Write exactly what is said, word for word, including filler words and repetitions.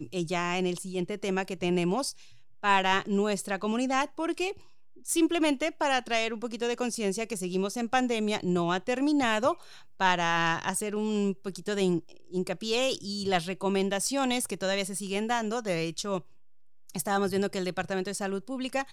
eh, ya en el siguiente tema que tenemos para nuestra comunidad, porque simplemente para traer un poquito de conciencia que seguimos en pandemia, no ha terminado, para hacer un poquito de hin- hincapié y las recomendaciones que todavía se siguen dando. De hecho, estábamos viendo que el Departamento de Salud Pública